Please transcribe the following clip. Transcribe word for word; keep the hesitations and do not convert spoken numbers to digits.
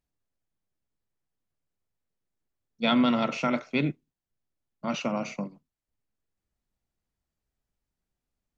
يا عم انا هرشح لك فيلم عشرة على عشرة والله.